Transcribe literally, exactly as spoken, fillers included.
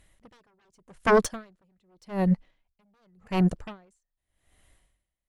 The beggar waited the full time for him to return, and then claimed the prize.